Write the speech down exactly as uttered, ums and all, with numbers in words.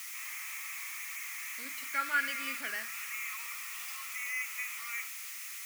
छक्का मारने के लिए खड़ा है।